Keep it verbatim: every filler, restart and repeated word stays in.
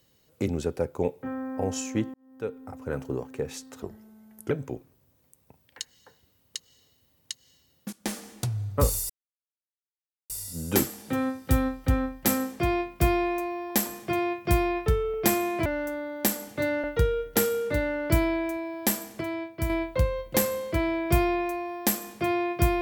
Et nous attaquons ensuite, après l'intro d'orchestre, tempo. un, deux.